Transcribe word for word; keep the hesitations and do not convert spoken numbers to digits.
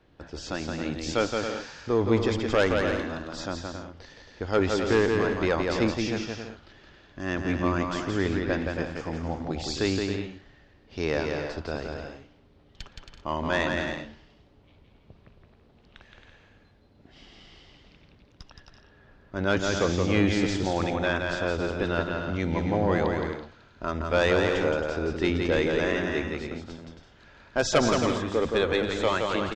the same needs. So, Lord, we just pray that um, your Holy Spirit might be our teacher, and we might really benefit from what we see here today. Amen. I noticed on the news this morning that uh, there's been a new memorial unveiled uh, to the D-Day landings. As someone who's got a bit of insight